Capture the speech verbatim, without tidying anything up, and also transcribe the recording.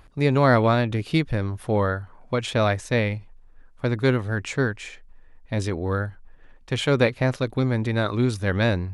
Leonora wanted to keep him for, what shall I say, for the good of her church, as it were, to show that Catholic women do not lose their men.